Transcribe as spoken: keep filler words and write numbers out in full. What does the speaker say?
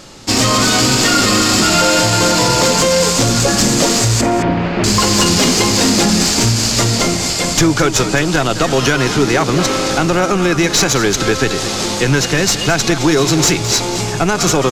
Two coats of paint and a double journey through the ovens, and there are only the accessories to be fitted. In this case, plastic wheels and seats. And that's a sort of